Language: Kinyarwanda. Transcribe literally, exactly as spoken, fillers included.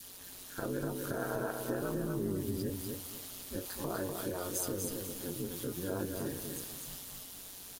habe rukara yaramwibye yatwaye fiancé gutyo byagenze